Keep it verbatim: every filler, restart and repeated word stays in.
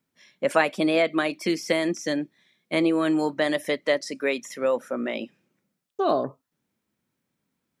if I can add my two cents and anyone will benefit, that's a great thrill for me. Oh,